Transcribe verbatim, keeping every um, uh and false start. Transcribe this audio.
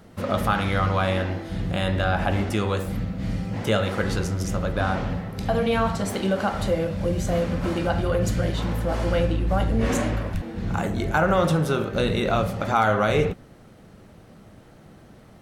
Of finding your own way and, and uh, how do you deal with daily criticisms and stuff like that. Are there any artists that you look up to, or you say would be like your inspiration for like the way that you write your music? I, I don't know in terms of, of, of how I write.